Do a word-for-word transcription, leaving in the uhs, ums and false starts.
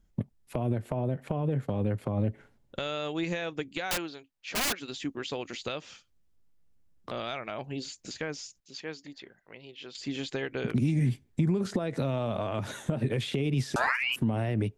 Father, father, father, father, father. Uh, we have the guy who's in charge of the super soldier stuff. Uh, I don't know. He's this guy's this guy's D tier. I mean, he's just he's just there to. He he looks like uh, a shady from Miami.